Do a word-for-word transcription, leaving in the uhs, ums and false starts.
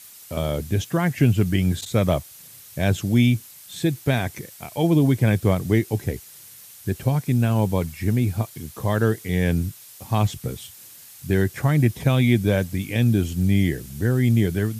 uh, distractions are being set up as we sit back. Over the weekend, I thought, wait, okay, they're talking now about Jimmy Carter in hospice. They're trying to tell you that the end is near, very near. They're